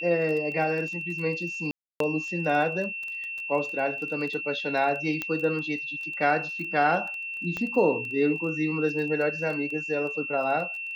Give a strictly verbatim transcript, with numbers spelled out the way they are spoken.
é, a galera simplesmente assim, alucinada com a Austrália, totalmente apaixonada, e aí foi dando um jeito de ficar, de ficar, e ficou. Eu, inclusive, uma das minhas melhores amigas, ela foi pra lá,